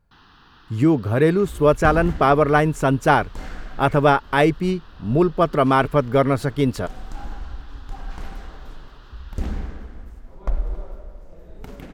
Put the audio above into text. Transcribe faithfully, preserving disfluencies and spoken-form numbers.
यो घरेलु स्वचालन पावरलाइन सञ्चार अथवा आइपी मूलपत्र मार्फत गर्न सकिन्छ।